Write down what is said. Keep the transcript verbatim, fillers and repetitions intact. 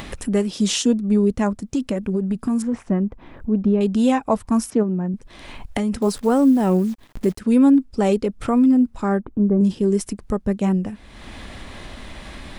that he should be without a ticket would be consistent with the idea of concealment, and it was well known that women played a prominent part in the nihilistic propaganda.